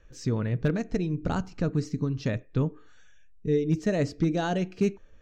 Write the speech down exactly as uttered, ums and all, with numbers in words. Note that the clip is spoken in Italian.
Per mettere in pratica questi concetti eh, inizierei a spiegare che